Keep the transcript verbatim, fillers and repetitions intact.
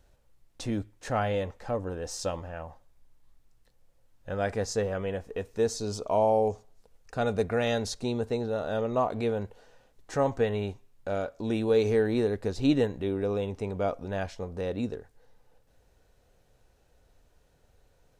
to try and cover this somehow. And like I say, I mean, if, if this is all kind of the grand scheme of things, I'm not giving Trump any uh, leeway here either, because he didn't do really anything about the national debt either.